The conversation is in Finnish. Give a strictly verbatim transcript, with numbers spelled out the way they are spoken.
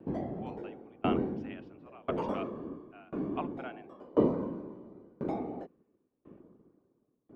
kohta juhlitaan C S N-sodalla, koska ää, alkuperäinen